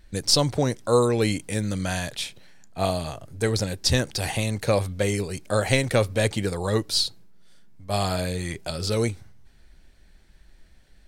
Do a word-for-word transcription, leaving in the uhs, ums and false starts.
And at some point early in the match, uh, there was an attempt to handcuff Bayley or handcuff Becky to the ropes by uh, Zoe.